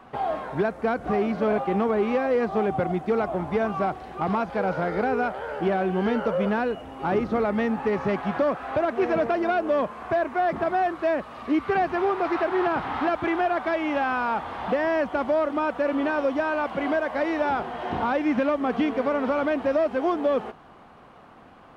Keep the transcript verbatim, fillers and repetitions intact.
Black Cat se hizo el que no veía y eso le permitió la confianza a Máscara Sagrada, y al momento final ahí solamente se quitó, pero aquí se lo está llevando perfectamente, y tres segundos y termina la primera caída. De esta forma ha terminado ya la primera caída. Ahí dice Love Machine que fueron solamente dos segundos.